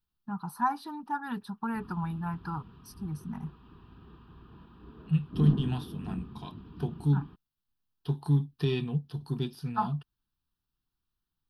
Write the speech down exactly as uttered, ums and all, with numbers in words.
なんか最初に食べるチョコレートも意外と好きですね。んと言いますと、何か、特、はい。特定の特別な、あ、